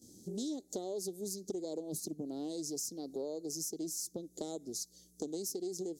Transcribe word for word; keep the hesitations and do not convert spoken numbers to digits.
minha causa vos entregarão aos tribunais e às sinagogas e sereis espancados, também sereis levados